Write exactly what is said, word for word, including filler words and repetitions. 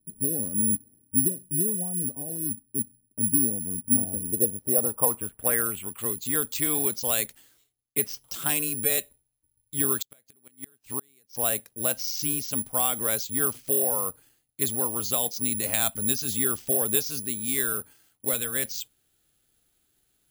for. I mean, you get year one is always it's a do-over. It's nothing. Yeah, because it's the other coaches, players, recruits. Year two, it's like it's tiny bit you're expected to win. Year three, it's like let's see some progress. Year four is where results need to happen. This is year four. This is the year, whether it's